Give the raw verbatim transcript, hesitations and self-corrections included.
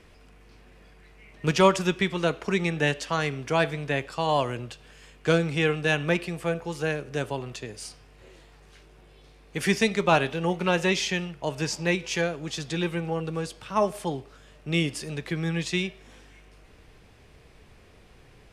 Majority of the people that are putting in their time, driving their car and going here and there and making phone calls, they're, they're volunteers. If you think about it, an organization of this nature, which is delivering one of the most powerful needs in the community,